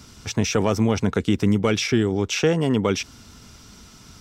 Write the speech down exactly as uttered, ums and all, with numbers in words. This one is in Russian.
Конечно, еще возможны какие-то небольшие улучшения, небольшие